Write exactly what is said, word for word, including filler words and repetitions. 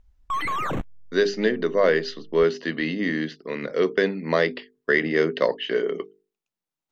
This new device was to be used on the Open Mic radio talk show.